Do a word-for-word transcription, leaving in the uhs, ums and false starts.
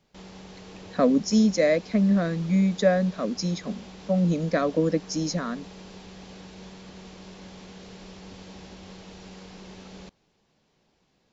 投資者傾向於將投資從風險較高的資產